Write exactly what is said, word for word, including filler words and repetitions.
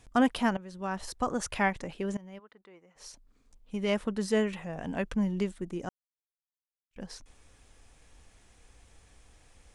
On account of his wife's spotless character, he was unable to do this. He therefore deserted her and openly lived with the other.